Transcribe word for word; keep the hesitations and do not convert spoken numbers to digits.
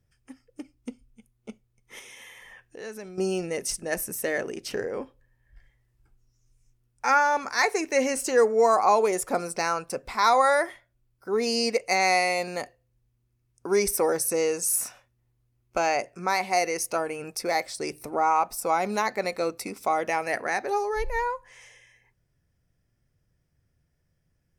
It doesn't mean it's necessarily true. Um, I think the history of war always comes down to power, greed, and resources. But my head is starting to actually throb, so I'm not going to go too far down that rabbit hole right now.